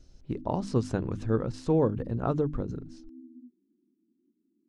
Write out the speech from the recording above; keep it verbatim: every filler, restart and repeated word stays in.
He also sent with her a sword and other presents.